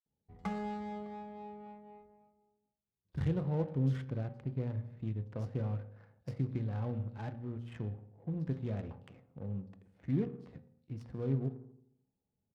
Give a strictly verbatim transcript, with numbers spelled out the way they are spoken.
Der Kirchenchor «Die Auferstehungen» feiert dieses Jahr ein Jubiläum. Er wird schon hundertjährig und führt in zwei Wochen